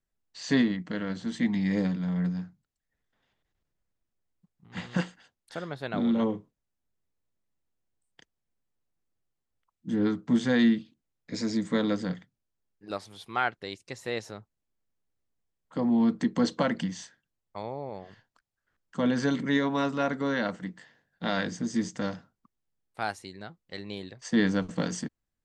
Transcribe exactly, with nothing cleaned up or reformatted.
Sí, pero eso sin idea, la verdad. Mm, solo me suena uno. No, yo puse ahí, ese sí fue al azar. Los Smart Days, ¿qué es eso? Como tipo Sparkies. Oh, ¿Cuál es el río más largo de África? Ah, ese sí está. fácil, ¿no? El Nilo. Sí, esa fácil.